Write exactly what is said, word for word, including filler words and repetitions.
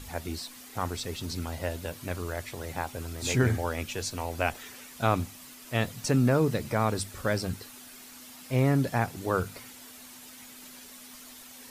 have these conversations in my head that never actually happen, and they make sure. me more anxious and all of that. Um, and to know that God is present and at work